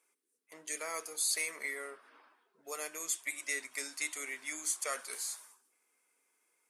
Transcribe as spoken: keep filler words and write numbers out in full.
In July of the same year, Bonaduce pleaded guilty to reduced charges.